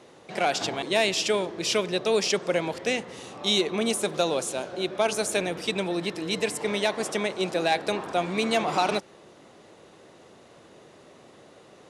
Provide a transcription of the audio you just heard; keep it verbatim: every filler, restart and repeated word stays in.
Кращими. Я йшов, йшов для того, щоб перемогти, і мені це вдалося. І перш за все необхідно володіти лідерськими якостями, інтелектом та вмінням гарно